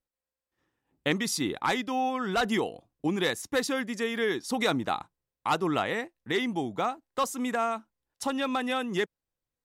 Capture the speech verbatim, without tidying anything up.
엠비씨 아이돌 라디오 오늘의 스페셜 디제이를 소개합니다. 아돌라의 레인보우가 떴습니다. 천년만년 예